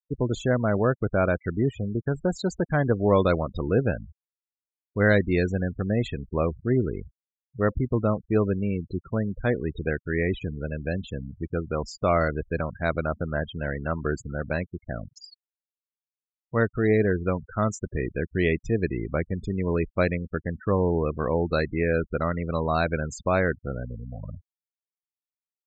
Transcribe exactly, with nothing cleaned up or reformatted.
people to share my work without attribution because that's just the kind of world I want to live in, where ideas and information flow freely, where people don't feel the need to cling tightly to their creations and inventions because they'll starve if they don't have enough imaginary numbers in their bank accounts, where creators don't constipate their creativity by continually fighting for control over old ideas that aren't even alive and inspired for them anymore.